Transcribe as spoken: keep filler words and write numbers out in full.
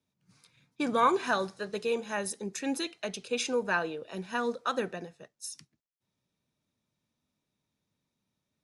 He long held that the game has intrinsic educational value and held other benefits.